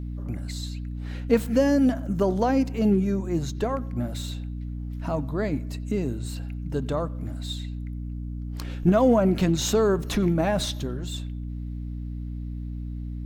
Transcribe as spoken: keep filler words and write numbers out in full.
darkness. If then the light in you is darkness, how great is the darkness? No one can serve two masters.